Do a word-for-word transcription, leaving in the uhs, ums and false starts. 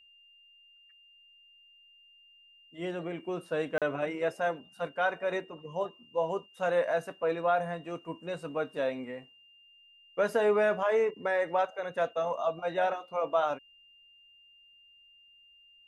ये तो बिल्कुल सही कहा भाई, ऐसा सरकार करे तो बहुत बहुत सारे ऐसे परिवार हैं जो टूटने से बच जाएंगे। वैसे ही मैं भाई, मैं एक बात करना चाहता हूँ, अब मैं जा रहा हूँ थोड़ा बाहर।